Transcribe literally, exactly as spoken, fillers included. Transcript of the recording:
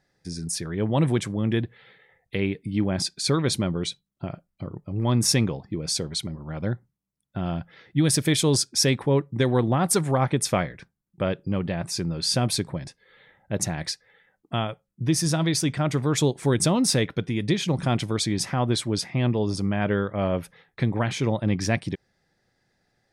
in Syria, one of which wounded a U S service members, uh, or one single U S service member, rather. Uh, U S officials say, quote, there were lots of rockets fired, but no deaths in those subsequent attacks. Uh, this is obviously controversial for its own sake, but the additional controversy is how this was handled as a matter of congressional and executive